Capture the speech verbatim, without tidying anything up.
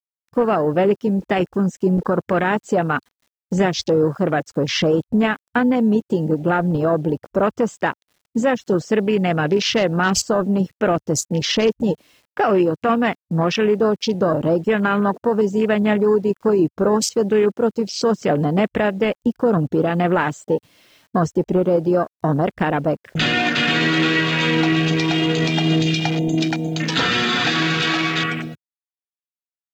u velikim tajkunskim korporacijama, zašto je u Hrvatskoj šetnja, a ne miting glavni oblik protesta, zašto u Srbiji nema više masovnih protestnih šetnji, kao i o tome može li doći do regionalnog povezivanja ljudi koji prosvjeduju protiv socijalne nepravde i korumpirane vlasti. Most je priredio Omer Karabek.